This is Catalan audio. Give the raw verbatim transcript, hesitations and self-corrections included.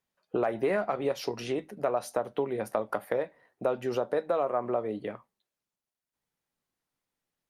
La idea havia sorgit de les tertúlies del cafè del Josepet de la Rambla Vella.